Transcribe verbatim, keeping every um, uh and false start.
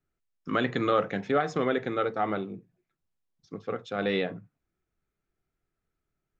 ملك النار، كان في واحد اسمه ملك النار اتعمل بس ما اتفرجتش عليه يعني.